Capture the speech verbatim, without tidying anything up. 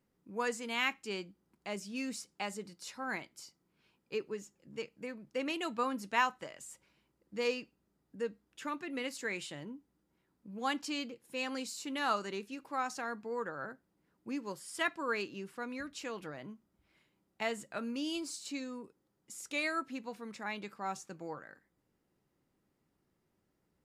was enacted as use as a deterrent. It was they they, they made no bones about this. They the Trump administration wanted families to know that if you cross our border, we will separate you from your children as a means to scare people from trying to cross the border.